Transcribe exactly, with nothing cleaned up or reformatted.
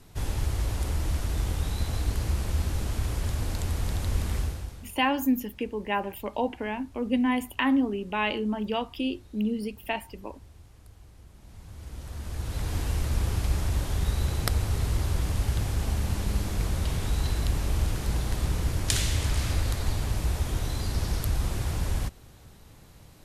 Thousands of people gathered for opera, organized annually by Il Maiocchi Music Festival.